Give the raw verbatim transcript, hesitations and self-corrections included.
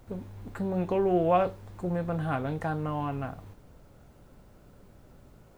คือมึงก็รู้ว่ากูมีปัญหาเรื่องการนอนอ่ะ